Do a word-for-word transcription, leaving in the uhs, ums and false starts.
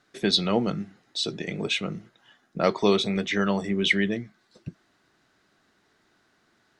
"Life is an omen," said the Englishman, now closing the journal he was reading.